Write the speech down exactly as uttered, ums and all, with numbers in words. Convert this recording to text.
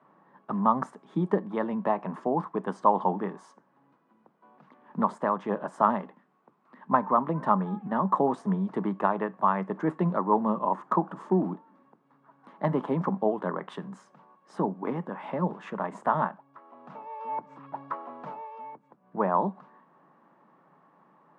amongst heated yelling back and forth with the stallholders. Nostalgia aside, my grumbling tummy now caused me to be guided by the drifting aroma of cooked food, and they came from all directions. So where the hell should I start? Well,